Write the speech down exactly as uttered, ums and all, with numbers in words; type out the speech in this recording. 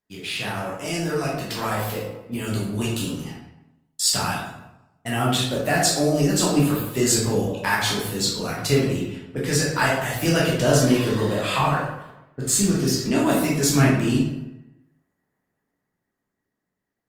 get showered, and they're like the dry fit, you know, the wicking style. And I'm just, but that's only that's only for physical, actual physical activity, because I, I feel like it does make it a little bit hotter. Let's see what this, you know what I think this might be?